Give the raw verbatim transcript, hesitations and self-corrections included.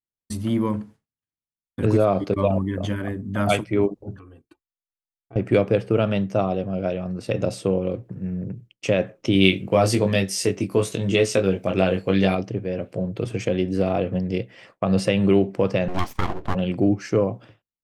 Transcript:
positivo, per cui Esatto, preferisco esatto. viaggiare da Hai solo più fondamentalmente. hai più apertura mentale magari quando sei da solo, mhmm, cioè ti quasi come se ti costringessi a dover parlare con gli altri per appunto socializzare, quindi quando sei in gruppo tendi a stare un po' nel guscio